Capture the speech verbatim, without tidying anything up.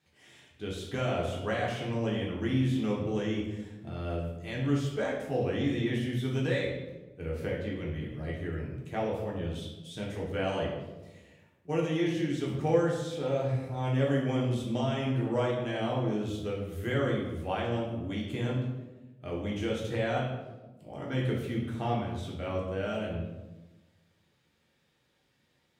Discuss rationally and reasonably uh, and respectfully the issues of the day that affect you and me right here in California's Central Valley. One of the issues, of course, uh, on everyone's mind right now is the very violent weekend uh, we just had. I want to make a few comments about that. And